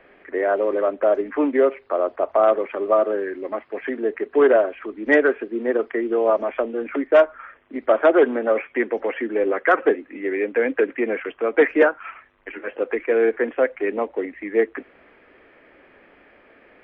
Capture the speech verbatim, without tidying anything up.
creado levantar infundios para tapar o salvar eh, lo más posible que pueda su dinero, ese dinero que ha ido amasando en Suiza, y pasar el menos tiempo posible en la cárcel. Y evidentemente él tiene su estrategia, es una estrategia de defensa que no coincide